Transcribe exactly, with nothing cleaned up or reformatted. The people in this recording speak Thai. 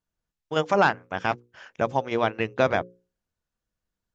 เมืองฝรั่งนะครับแล้วพอมีวันหนึ่งก็แบบ